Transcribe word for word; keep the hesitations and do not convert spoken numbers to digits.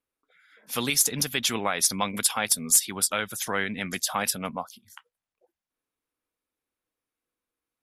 The least individualized among the Titans, he was overthrown in the Titanarchy.